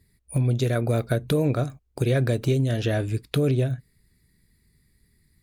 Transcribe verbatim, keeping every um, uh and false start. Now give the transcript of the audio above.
Omugyera gwa Katonga guri ahagati y'enyanja ya Victoria